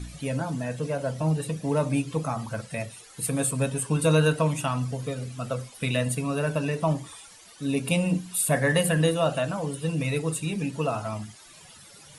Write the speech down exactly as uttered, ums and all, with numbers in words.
कि है ना, मैं तो क्या करता हूँ, जैसे पूरा वीक तो काम करते हैं, जैसे मैं सुबह तो स्कूल चला जाता हूँ, शाम को फिर मतलब फ्रीलांसिंग वगैरह कर लेता हूँ, लेकिन सैटरडे संडे जो आता है ना, उस दिन मेरे को चाहिए बिल्कुल आराम।